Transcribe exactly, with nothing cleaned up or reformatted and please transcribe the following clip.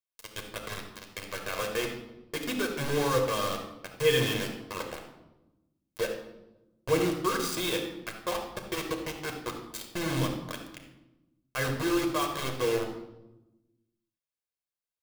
and things like that. Like they, they keep it more of a, a hidden image. Yeah. When you first see it, I thought the facial features were too much. I really thought they would go